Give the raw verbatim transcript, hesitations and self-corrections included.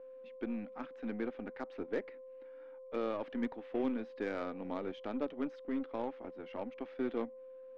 Ich bin acht Zentimeter von der Kapsel weg. Äh, auf dem Mikrofon ist der normale Standard-Windscreen drauf, also der Schaumstofffilter.